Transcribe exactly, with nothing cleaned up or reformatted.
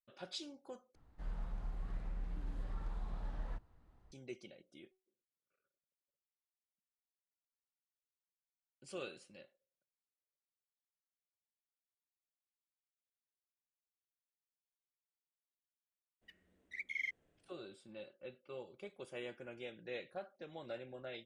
パチンコ、金できないっていう。そうですね。そうですね。えっと、結構最悪なゲームで、勝っても何もない